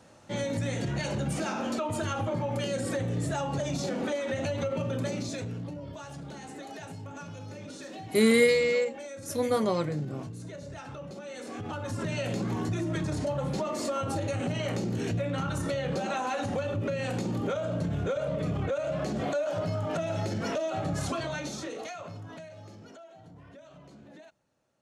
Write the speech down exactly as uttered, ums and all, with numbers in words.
At the top, no time for romancing. Salvation, fan the anger of the nation.へえ、そんなのあるんだ。